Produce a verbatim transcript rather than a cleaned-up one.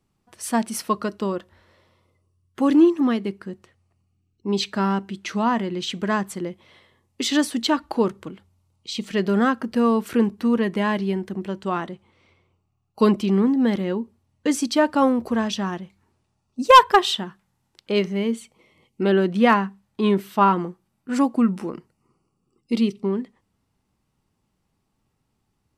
satisfăcător. Porni numai decât. Mișca picioarele și brațele, își răsucea corpul și fredona câte o frântură de arie întâmplătoare. Continuând mereu, îți zicea ca o încurajare: ia ca așa! E, vezi, melodia infamă, jocul bun. Ritmul